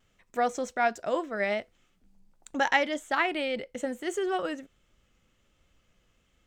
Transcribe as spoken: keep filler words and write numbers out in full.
Brussels sprouts over it. But I decided, since this is what was